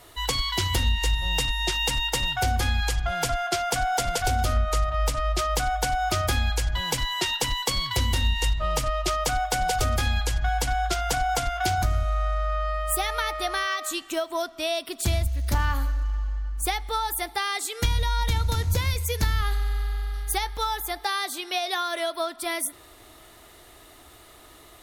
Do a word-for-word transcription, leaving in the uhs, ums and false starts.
Eu vou ter que te explicar. Se é porcentagem, melhor eu vou te ensinar. Se é porcentagem, melhor eu vou te ensinar.